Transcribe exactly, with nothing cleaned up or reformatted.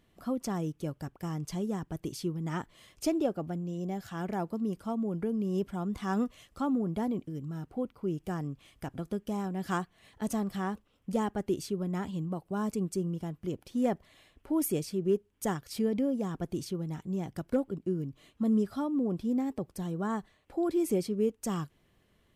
เข้าใจเกี่ยวกับการใช้ยาปฏิชีวนะเช่นเดียวกับวันนี้นะคะเราก็มีข้อมูลเรื่องนี้พร้อมทั้งข้อมูลด้านอื่นๆมาพูดคุยกันกับดร.แก้วนะคะอาจารย์คะยาปฏิชีวนะเห็นบอกว่าจริงๆมีการเปรียบเทียบผู้เสียชีวิตจากเชื้อดื้อยาปฏิชีวนะเนี่ยกับโรคอื่นๆมันมีข้อมูลที่น่าตกใจว่าผู้ที่เสียชีวิตจาก